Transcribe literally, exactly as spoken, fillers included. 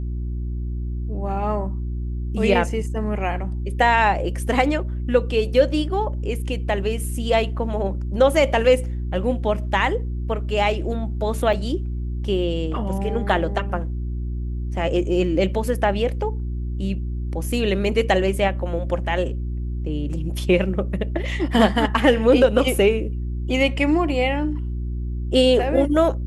Wow. Y Oye, a sí está muy raro. está extraño. Lo que yo digo es que tal vez sí hay como, no sé, tal vez algún portal, porque hay un pozo allí que, pues, que nunca lo Oh, tapan. O sea, e- el, el pozo está abierto y posiblemente tal vez sea como un portal del infierno al mundo, ¿Y, no y, sé. y de qué murieron? Y ¿Sabes? uno,